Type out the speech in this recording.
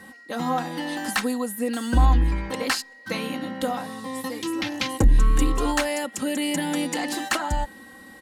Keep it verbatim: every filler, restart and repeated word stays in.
the heart. Cause we was in the moment, but that shit stay in the dark. Sex lies. Peep the way I put it on, you got your vibe.